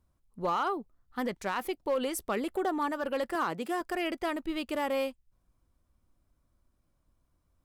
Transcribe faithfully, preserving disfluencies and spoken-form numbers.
Wow! அந்த traffic police பள்ளிக்கூட மாணவர்களுக்கு அதிக அக்கறை எடுத்து அனுப்பி வைக்கிறாரே!